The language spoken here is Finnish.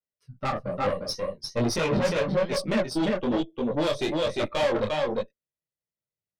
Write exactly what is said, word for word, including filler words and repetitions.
tarpeeseen. Eli se on muuttunut vuosi, vuosikaudet.